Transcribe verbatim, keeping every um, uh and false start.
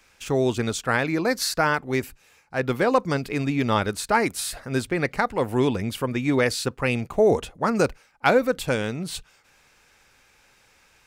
shores in Australia. Let's start with a development in the United States. And there's been a couple of rulings from the U S Supreme Court. One that overturns